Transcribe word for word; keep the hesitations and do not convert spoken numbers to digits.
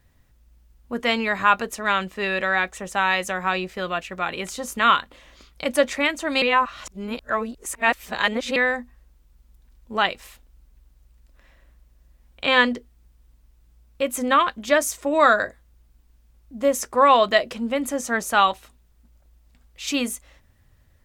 within your habits around food or exercise or how you feel about your body. It's just not. It's a transformation in your life. And it's not just for this girl that convinces herself she's